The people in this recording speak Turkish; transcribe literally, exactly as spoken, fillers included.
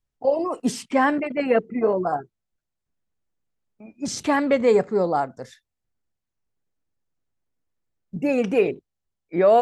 Onu işkembede yapıyorlar. İşkembede yapıyorlardır. Değil değil. Yo,